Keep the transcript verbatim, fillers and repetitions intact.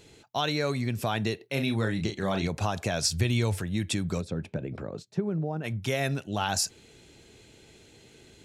Audio, you can find it anywhere you get your audio podcasts. Video for YouTube, go search Betting Pros. Two and one again last